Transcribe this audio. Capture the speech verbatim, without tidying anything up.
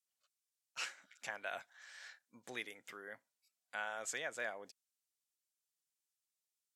kind of bleeding through. Uh, so yeah, Zaya, would